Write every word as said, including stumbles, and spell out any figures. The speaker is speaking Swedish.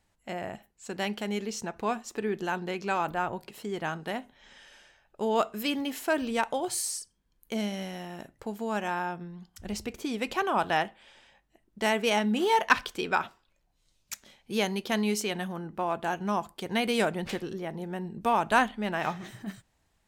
Eh, så den kan ni lyssna på, sprudlande, glada och firande. Och vill ni följa oss eh, på våra respektive kanaler där vi är mer aktiva. Jenny kan ju se när hon badar naken. Nej, det gör du inte, Jenny, men badar menar jag.